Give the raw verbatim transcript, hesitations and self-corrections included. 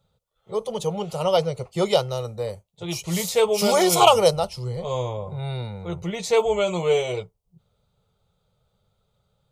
이것도 뭐 전문 단어가 있으니까 기억이 안 나는데. 저기 블리츠에 보면 주회사라 그랬나? 주회? 어. 음. 블리츠에 보면은 왜